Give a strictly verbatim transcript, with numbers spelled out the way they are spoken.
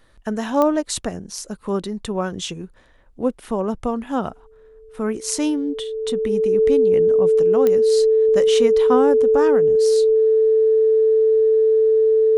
and the whole expense, according to Wang Zhu, would fall upon her, for it seemed to be the opinion of the lawyers that she had hired the Baroness.